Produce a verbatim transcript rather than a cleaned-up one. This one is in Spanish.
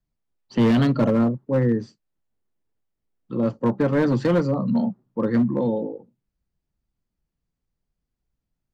se llegan a encargar, pues, las propias redes sociales, ¿no? No, por ejemplo,